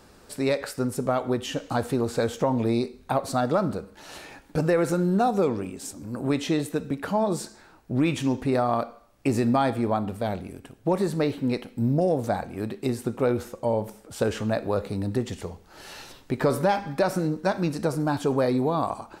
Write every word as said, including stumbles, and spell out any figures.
It's the excellence about which I feel so strongly outside London. But there is another reason, which is that because regional P R is, in my view, undervalued, what is making it more valued is the growth of social networking and digital. Because that doesn't, that means it doesn't matter where you are.